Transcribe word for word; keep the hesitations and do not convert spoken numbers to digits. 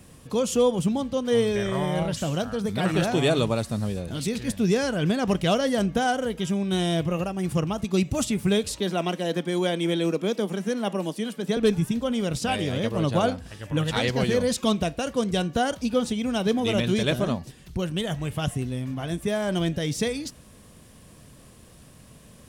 Coso, pues un montón de Monterros, restaurantes de calidad. Tienes que estudiarlo para estas navidades. No, tienes que estudiar, Almena, porque ahora Yantar, que es un eh, programa informático, y Posiflex, que es la marca de T P V a nivel europeo, te ofrecen la promoción especial veinticinco aniversario, eh, con lo cual lo que tienes que hacer yo. es contactar con Yantar y conseguir una demo Dime gratuita. ¿El teléfono? ¿eh? Pues mira, es muy fácil. En Valencia noventa y seis